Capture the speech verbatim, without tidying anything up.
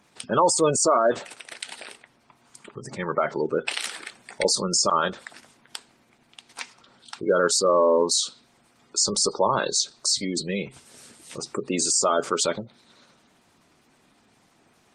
And also inside, put the camera back a little bit, also inside, we got ourselves some supplies. Excuse me. Let's put these aside for a second.